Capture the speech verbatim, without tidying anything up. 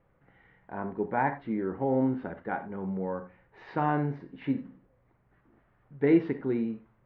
Um, go back to your homes. I've got no more sons. She basically